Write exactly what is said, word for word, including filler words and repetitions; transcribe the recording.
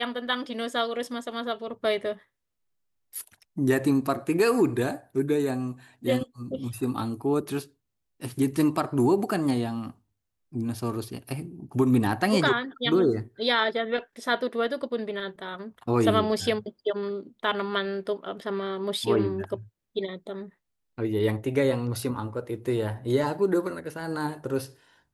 Yang tentang dinosaurus masa-masa purba itu. Jatim Park tiga udah, udah yang yang Dan museum angkut terus eh Jatim Park dua bukannya yang dinosaurus ya? Eh kebun binatang ya Jatim bukan Park yang dua ya? ya Jabek satu dua itu kebun binatang Oh sama iya. museum-museum tanaman tuh sama Oh museum iya. kebun binatang. Oh iya, yang tiga yang museum angkut itu ya. Iya, aku udah pernah ke sana. Terus